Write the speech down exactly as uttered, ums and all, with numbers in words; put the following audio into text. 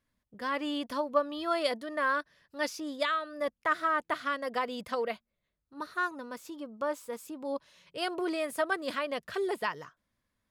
ꯒꯥꯔꯤ ꯊꯧꯕ ꯃꯤꯑꯣꯏ ꯑꯗꯨꯅ ꯉꯁꯤ ꯌꯥꯝꯅ ꯇꯍꯥ ꯇꯍꯥꯅ ꯒꯥꯔꯤ ꯊꯧꯔꯦ꯫ ꯃꯍꯥꯛꯅ ꯃꯁꯤꯒꯤ ꯕꯁ ꯑꯁꯤꯕꯨ ꯑꯦꯝꯕꯨꯂꯦꯟꯁ ꯑꯃꯅꯤ ꯍꯥꯏꯅ ꯈꯟꯂꯖꯥꯠꯂꯥ?